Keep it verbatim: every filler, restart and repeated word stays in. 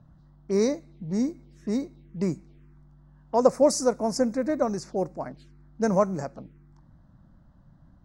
A, B, C, D. All the forces are concentrated on these four points. Then what will happen?